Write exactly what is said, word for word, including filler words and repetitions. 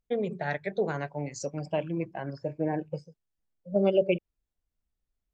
limitar, ¿qué tú ganas con eso? Con estar limitándose al final. Eso, eso no es lo que